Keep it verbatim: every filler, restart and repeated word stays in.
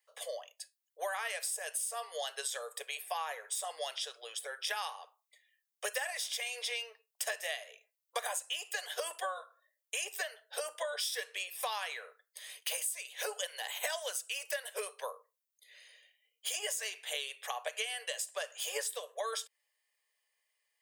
point where I have said someone deserved to be fired, someone should lose their job. But that is changing today because Ethan Hooper, Ethan Hooper should be fired. K C, who in the hell is Ethan Hooper? He is a paid propagandist, but he is the worst